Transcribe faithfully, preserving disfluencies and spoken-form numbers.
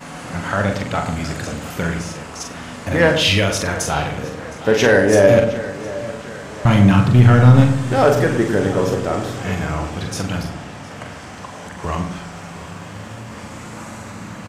I'm hard on TikTok and music because I'm thirty-six and yeah. I'm just outside of it. For sure, yeah. yeah. Trying not to be hard on it. No, it's good to be critical sometimes. I know, but it's sometimes grump.